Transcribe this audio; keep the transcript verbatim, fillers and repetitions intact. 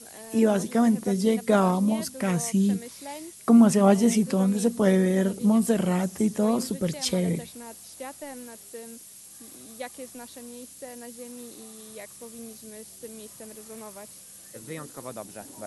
y básicamente llegábamos casi como a ese vallecito donde se puede ver Monserrate y todo, súper chévere. Jakie jest nasze miejsce na ziemi i jak powinniśmy z tym miejscem rezonować. Wyjątkowo dobrze.